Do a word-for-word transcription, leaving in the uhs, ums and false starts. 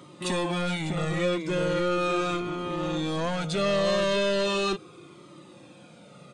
که بین یدی حاجات